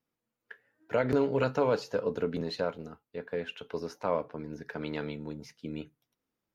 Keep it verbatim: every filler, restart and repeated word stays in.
"Pragnę uratować tę odrobinę ziarna, jaka jeszcze pozostała pomiędzy kamieniami młyńskimi."